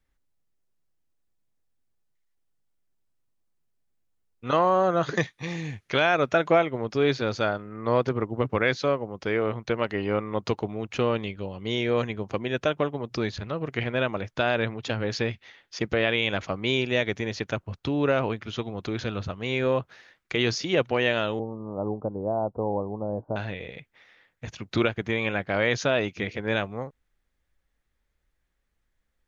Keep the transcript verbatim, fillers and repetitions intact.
No, no, claro, tal cual, como tú dices, o sea, no te preocupes por eso, como te digo, es un tema que yo no toco mucho, ni con amigos, ni con familia, tal cual como tú dices, ¿no? Porque genera malestares, muchas veces siempre hay alguien en la familia que tiene ciertas posturas, o incluso como tú dices, los amigos, que ellos sí apoyan a algún, algún candidato o alguna de esas eh, estructuras que tienen en la cabeza y que generan, ¿no?